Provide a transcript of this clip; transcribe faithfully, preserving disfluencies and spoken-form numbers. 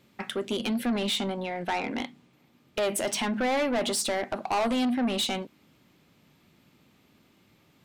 with the information in your environment. It's a temporary register of all the information